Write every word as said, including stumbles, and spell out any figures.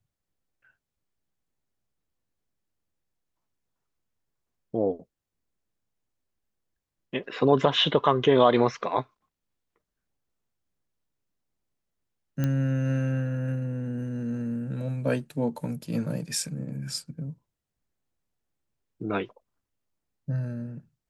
おう。え、その雑誌と関係がありますか？うーん、問題とは関係ないですね、それは。ない。うん。